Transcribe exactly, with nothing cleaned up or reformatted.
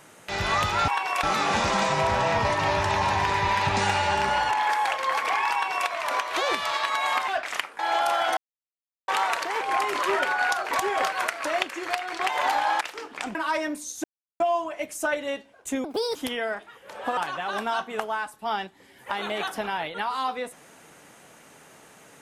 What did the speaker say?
Thank you very much. And I am so excited to be here. That will not be the last pun I make tonight. Now, obviously,